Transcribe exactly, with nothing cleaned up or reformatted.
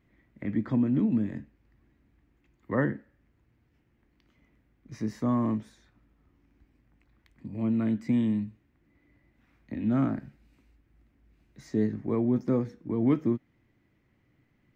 and become a new man. Right? This is Psalms one nineteen and nine. It says, wherewith us, wherewith us